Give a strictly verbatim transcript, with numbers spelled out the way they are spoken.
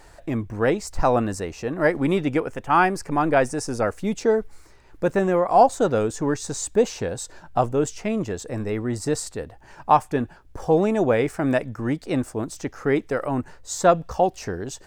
embraced Hellenization, right? We need to get with the times. Come on, guys, this is our future. But then there were also those who were suspicious of those changes, and they resisted, often pulling away from that Greek influence to create their own subcultures